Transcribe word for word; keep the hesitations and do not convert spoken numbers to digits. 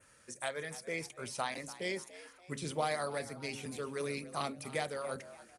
is evidence-based or science-based, which is why our resignations are really um, together are